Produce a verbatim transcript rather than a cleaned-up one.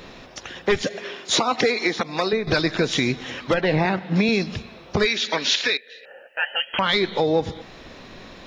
It's, satay is a Malay delicacy where they have meat placed on sticks and they fry it over